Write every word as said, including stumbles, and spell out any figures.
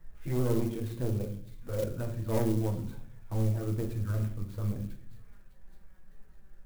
even though we just know that, that that is all we want, and we have a bit to grant from some end.